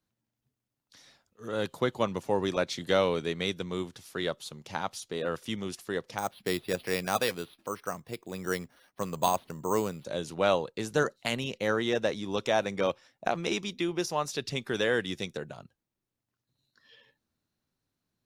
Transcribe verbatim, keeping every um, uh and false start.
A quick one before we let you go. They made the move to free up some cap space, or a few moves to free up cap space yesterday. Now they have this first round pick lingering from the Boston Bruins as well. Is there any area that you look at and go, ah, maybe Dubas wants to tinker there, or do you think they're done?